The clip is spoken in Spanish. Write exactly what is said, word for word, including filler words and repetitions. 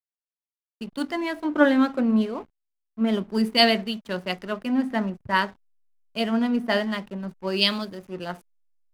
Si tú tenías un problema conmigo, me lo pudiste haber dicho. O sea, creo que nuestra amistad era una amistad en la que nos podíamos decir las